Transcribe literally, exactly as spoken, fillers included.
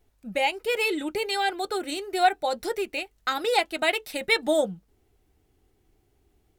ব্যাঙ্কের এই লুটে নেওয়ার মতো ঋণ দেওয়ার পদ্ধতিতে আমি একেবারে ক্ষেপে ব্যোম।